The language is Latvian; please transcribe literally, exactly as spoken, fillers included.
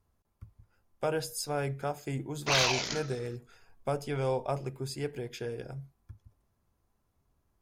Parasti svaigu kafiju uzvāru ik nedēļu, pat ja vēl atlikusi iepriekšējā.